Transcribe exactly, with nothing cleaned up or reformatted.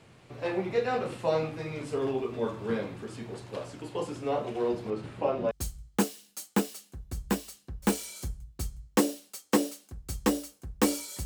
And when you get down to fun, things are a little bit more grim for C plus plus. C plus plus is not the world's most fun language.